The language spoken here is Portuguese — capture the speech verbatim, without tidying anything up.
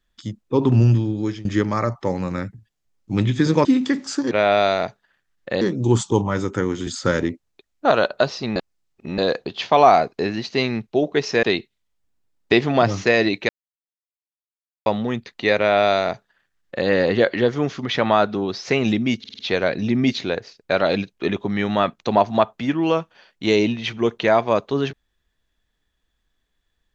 que todo mundo hoje em dia maratona, né? Muito difícil encontrar. O que, que, que você Pra. É, gostou mais até hoje de série? cara, assim, né? né, eu te falar, existem poucas séries aí. Teve uma Ah, série que eu gostava muito, que era. é, já, já viu um filme chamado Sem Limite? Era Limitless. Era, ele, ele comia uma, tomava uma pílula e aí ele desbloqueava todas as